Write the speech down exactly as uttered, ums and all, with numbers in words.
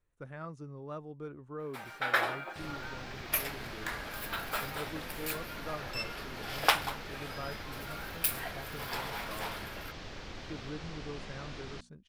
The hounds in the level bit of road beside the high trees going to the building gate. And Edward pulled up the dog cart so the huntsman said goodbye to the huntsman and Captain Bonstall. She had ridden with those hounds ever since